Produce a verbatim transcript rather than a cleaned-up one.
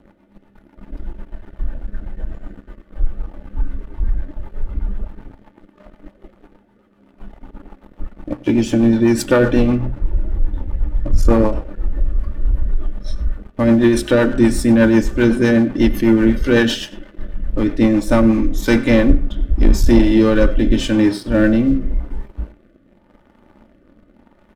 Application is restarting. So when you restart, this scenery is present. If you refresh within some second, you see your application is running.